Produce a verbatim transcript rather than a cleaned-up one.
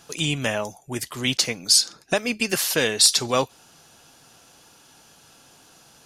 email with greetings. Let me be the first to welcome